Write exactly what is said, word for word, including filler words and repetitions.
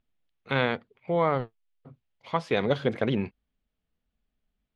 อ่าพวกข้อเสียมันก็คือการได้ยิน